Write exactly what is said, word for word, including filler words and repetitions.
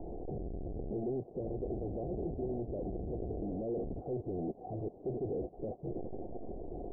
The new said that the wider genes that typically mellow proteins have restricted expression.